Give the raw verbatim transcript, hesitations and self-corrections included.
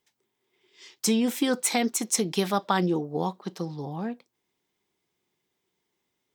Do you feel tempted to give up on your walk with the Lord?